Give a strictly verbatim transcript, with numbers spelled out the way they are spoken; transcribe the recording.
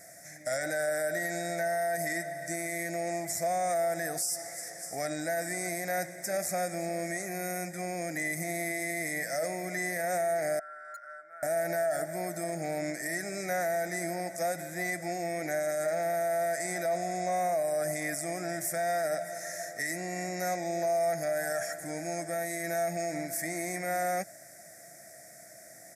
ألا لله الدين الخالص والذين اتخذوا من دونه أولياء ما نعبدهم إلا ليقربونا إلى الله زلفى إن الله يحكم بينهم فيما